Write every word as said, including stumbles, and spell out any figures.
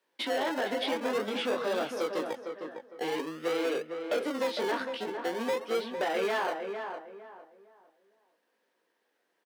שלהם, ועל זה שיתנו למישהו אחר לעשות את זה. ועצם זה שלך, כי באמת יש בעיה